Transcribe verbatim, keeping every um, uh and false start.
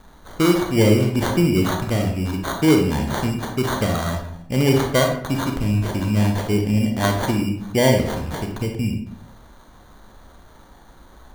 First-Wave defeated Zazie for nineteen sixty-five and is participating to master in active galaxy fifteen.